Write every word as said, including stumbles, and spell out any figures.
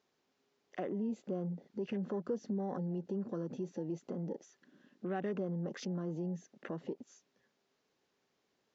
At least then, they can focus more on meeting quality service standards, rather than maximising profits.